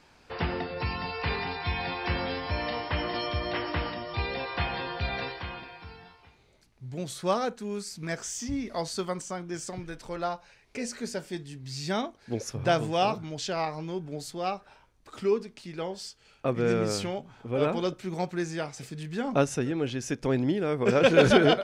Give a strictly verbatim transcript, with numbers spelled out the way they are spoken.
Bonsoir à tous, merci en ce vingt-cinq décembre d'être là. Qu'est-ce que ça fait du bien d'avoir mon cher Arnaud, bonsoir, Claude qui lance ah bah, une émission voilà. euh, pour notre plus grand plaisir. Ça fait du bien. Ah ça y est, moi j'ai sept ans et demi là, voilà. je, je,